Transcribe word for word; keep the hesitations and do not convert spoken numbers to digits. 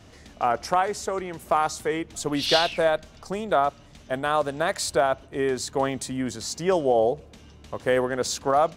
Uh, trisodium phosphate, so we've got that cleaned up, and now the next step is going to use a steel wool. Okay, we're going to scrub